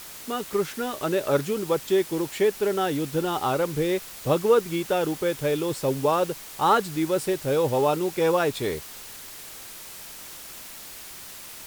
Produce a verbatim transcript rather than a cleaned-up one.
માં કૃષ્ણ અને અર્જુન વચ્ચે કુરુક્ષેત્રના યુદ્ધના આરંભે ભગવદ ગીતા રૂપે થયેલો સંવાદ આ જ દિવસે થયો હોવાનું કહેવાય છે.